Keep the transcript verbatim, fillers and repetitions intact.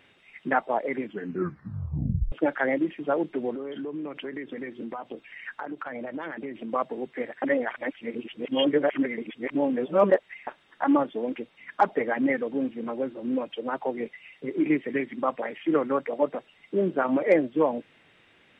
lapha elizweni lethu. Singakhangelisisa udubo lomnotho welizwe leZimbabwe alukhangela nangale Zimbabwe kuphela kanengahlelekile amazonke abhekane lokunzima kwezomnotho. Ngakho ke ilizwe leZimbabwe ayisilo lodwa kodwa inzamo enziwa